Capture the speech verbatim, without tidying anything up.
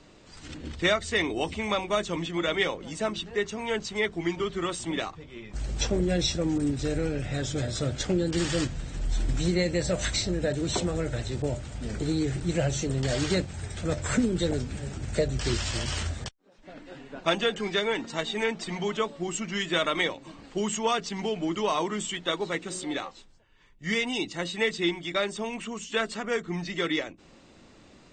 대학생, 워킹맘과 점심을 하며 이십, 삼십 대 청년층의 고민도 들었습니다. 청년 실업 문제를 해소해서 청년들이 좀 미래에 대해서 확신을 가지고 희망을 가지고 이 일을 할 수 있느냐. 이게 정말 큰 문제는 대두돼 있죠. 반 전 총장은 자신은 진보적 보수주의자라며 보수와 진보 모두 아우를 수 있다고 밝혔습니다. 유엔이 자신의 재임 기간 성소수자 차별 금지 결의안,